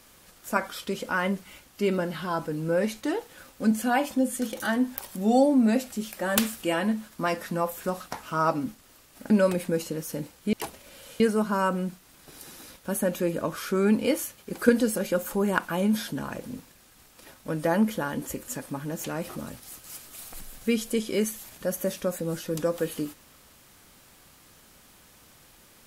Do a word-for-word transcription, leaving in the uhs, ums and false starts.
zack, Stich ein, den man haben möchte und zeichnet sich an, wo möchte ich ganz gerne mein Knopfloch haben. Angenommen, ich möchte das denn hier, hier so haben, was natürlich auch schön ist. Ihr könnt es euch auch vorher einschneiden und dann kleinen Zickzack machen, das gleich mal. Wichtig ist, dass der Stoff immer schön doppelt liegt.